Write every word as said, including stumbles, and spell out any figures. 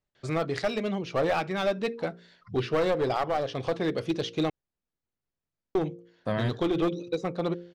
بيخلي منهم شويه قاعدين على الدكه وشويه بيلعبوا علشان خاطر يبقى في تشكيله. ان كل دول اساسا كانوا